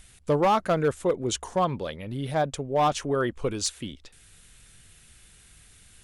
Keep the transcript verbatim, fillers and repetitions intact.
The rock underfoot was crumbling, and he had to watch where he put his feet.